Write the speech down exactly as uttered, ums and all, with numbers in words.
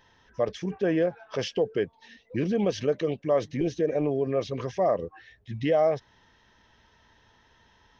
wat voertuie gestop het. Hierdie mislukking plaas dienste en inwoners in gevaar. Die D A